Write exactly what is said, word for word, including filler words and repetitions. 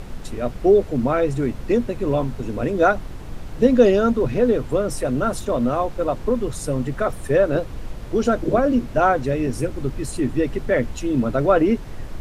a pouco mais de oitenta quilômetros de Maringá, vem ganhando relevância nacional pela produção de café, né, cuja qualidade, a exemplo do que se vê aqui pertinho em Mandaguari,